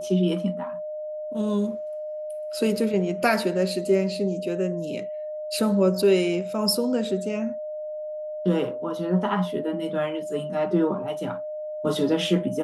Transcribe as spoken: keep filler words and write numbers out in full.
其实也挺大。嗯，所以就是你大学的时间是你觉得你生活最放松的时间？对，我觉得大学的那段日子应该对我来讲，我觉得是比较